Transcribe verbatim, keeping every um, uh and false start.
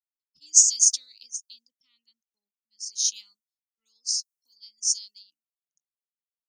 His sister is independent folk musician Rose Polenzani.